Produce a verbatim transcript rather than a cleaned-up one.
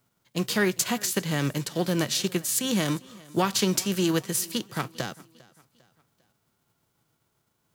And Carrie texted him and told him that she could see him watching T V with his feet propped up.